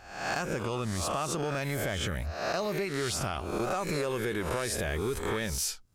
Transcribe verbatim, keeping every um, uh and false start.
Ethical and responsible manufacturing. Elevate your style without the elevated price tag with Quince.